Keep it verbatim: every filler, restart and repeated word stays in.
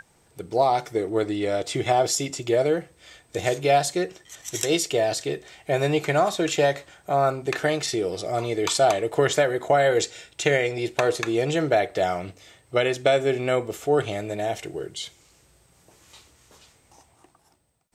the block that where the uh, two halves seat together, the head gasket, the base gasket, and then you can also check on the crank seals on either side. Of course, that requires tearing these parts of the engine back down, but it's better to know beforehand than afterwards.